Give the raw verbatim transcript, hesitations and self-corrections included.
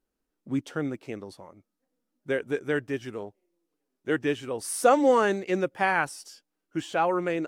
we turn the candles on. They're, they're digital. They're digital. Someone in the past who shall remain